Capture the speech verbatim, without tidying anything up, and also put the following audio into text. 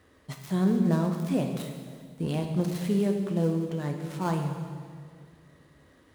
The sun now set, the atmosphere glowed like fire.